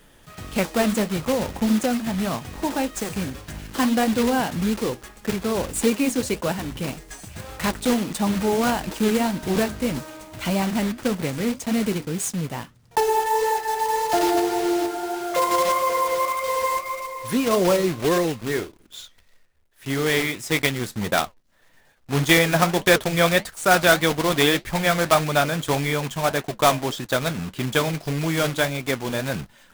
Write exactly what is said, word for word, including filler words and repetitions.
객관적이고 공정하며 포괄적인 한반도와 미국 그리고 세계 소식과 함께 각종 정보와 교양, 오락 등 다양한 프로그램을 전해드리고 있습니다. 브이오에이 World News. 브이오에이 세계 뉴스입니다. 문재인 한국 대통령의 특사 자격으로 내일 평양을 방문하는 정의용 청와대 국가안보실장은 김정은 국무위원장에게 보내는